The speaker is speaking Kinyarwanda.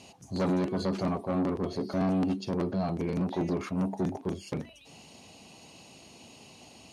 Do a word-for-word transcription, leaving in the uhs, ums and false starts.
Yavuze ko Satani akwanga rwose kandi icyo aba agambiriye ni ukukugusha no kugukoza isoni.